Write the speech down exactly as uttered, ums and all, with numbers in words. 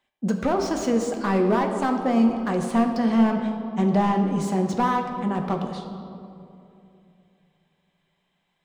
The process is I write something, I send to him, and then he sends back and I publish.